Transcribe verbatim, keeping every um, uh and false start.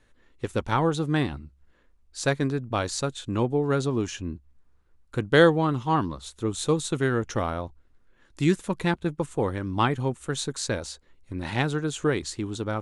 if the powers of man, seconded by such noble resolution, could bear one harmless through so severe a trial, the youthful captive before him might hope for success in the hazardous race he was about